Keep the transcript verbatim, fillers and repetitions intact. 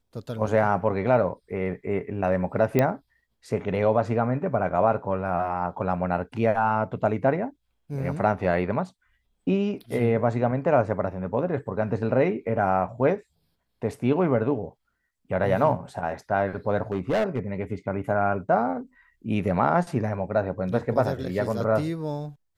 Totalmente. O sea, porque claro, eh, eh, la democracia se creó básicamente para acabar con la, con la monarquía totalitaria en Ujú. Francia y demás. Y eh, Sí. básicamente era la separación de poderes, porque antes el rey era juez, testigo y verdugo. Y ahora ya Ujú. no. O sea, está el poder judicial que tiene que fiscalizar al tal y demás, y la democracia. Pues El entonces, ¿qué pasa? poder Que si ya controlas legislativo.